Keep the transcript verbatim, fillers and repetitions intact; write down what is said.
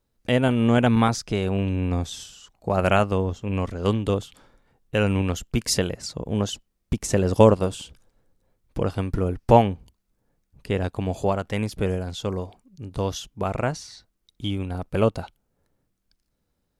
Eran, no eran más que unos cuadrados, unos redondos, eran unos píxeles, o unos píxeles gordos. Por ejemplo, el Pong, que era como jugar a tenis, pero eran solo dos barras y una pelota.